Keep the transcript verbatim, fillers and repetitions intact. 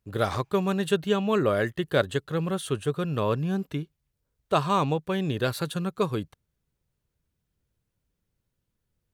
ଗ୍ରାହକମାନେ ଯଦି ଆମ ଲୟାଲ୍ଟି କାର୍ଯ୍ୟକ୍ରମର ସୁଯୋଗ ନ ନିଅନ୍ତି, ତାହା ଆମ ପାଇଁ ନିରାଶାଜନକ ହୋଇ